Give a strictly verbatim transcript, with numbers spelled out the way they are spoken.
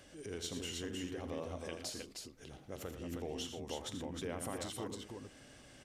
øh, som sociale medier har været her altid, eller i hvert fald hele vores voksenliv. Det er faktisk fundet